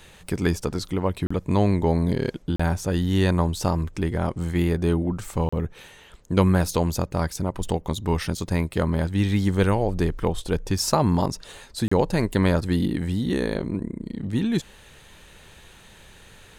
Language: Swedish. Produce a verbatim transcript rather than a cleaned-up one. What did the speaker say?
list att det skulle vara kul att någon gång läsa igenom samtliga vd-ord för de mest omsatta aktierna på Stockholmsbörsen, så tänker jag mig att vi river av det plåstret tillsammans. Så jag tänker mig att vi vi, vi lyssnar